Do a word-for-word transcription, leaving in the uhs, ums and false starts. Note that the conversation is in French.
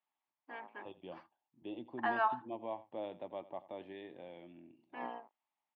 Mmh mh. Très bien. Beh, écoute, merci Alors de m'avoir pa d'avoir partagé, hem, heu, mmh.